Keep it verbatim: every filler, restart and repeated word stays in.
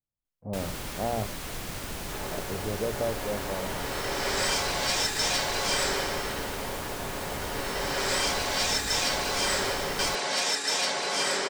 Ah, ah, eu sei até qual que você vai falar.